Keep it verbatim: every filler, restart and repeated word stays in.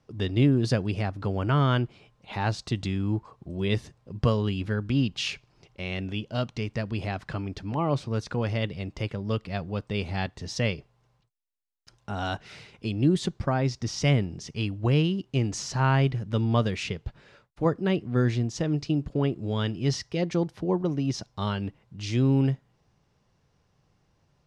the news that we have going on has to do with Believer Beach and the update that we have coming tomorrow. So let's go ahead and take a look at what they had to say. Uh, a new surprise descends, a way inside the mothership. Fortnite version seventeen point one is scheduled for release on June